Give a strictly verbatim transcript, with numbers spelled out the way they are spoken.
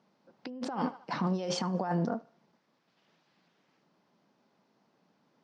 殡葬行业相关的。